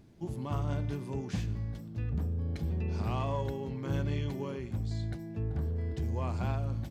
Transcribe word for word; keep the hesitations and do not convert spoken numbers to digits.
Move my devotion, how many ways do I have